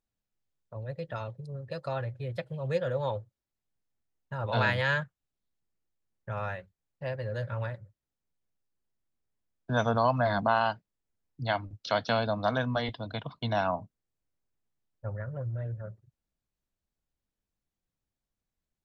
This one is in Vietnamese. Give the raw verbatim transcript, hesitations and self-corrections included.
Còn mấy cái trò kéo co này kia chắc cũng không biết rồi đúng không? Thôi bỏ qua Ờ, nhá. Rồi, thế bây giờ đến ông ấy. bây giờ tôi đố ông nè. Ba, nhầm, trò chơi rồng rắn lên mây thường kết thúc khi nào? Rồng rắn lên mây thôi.